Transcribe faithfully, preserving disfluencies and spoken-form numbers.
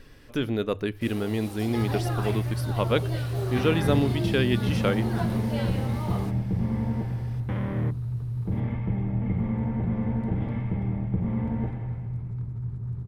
aktywny dla tej firmy, między innymi też z powodu tych słuchawek. Jeżeli zamówicie je dzisiaj,